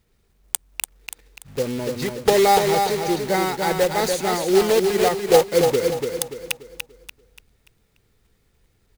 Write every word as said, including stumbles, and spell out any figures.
Dɔnɔdzikpɔla hatsotso gã aɖe va srã wo nɔvi la kpɔ egbe.